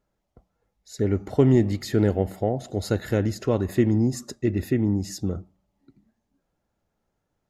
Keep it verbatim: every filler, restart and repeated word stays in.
C'est le premier dictionnaire en France consacré à l'histoire des féministes et des féminismes.